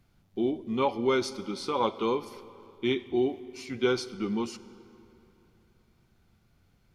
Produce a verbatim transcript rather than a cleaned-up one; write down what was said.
au nord-ouest de Saratov et au sud-est de Moscou.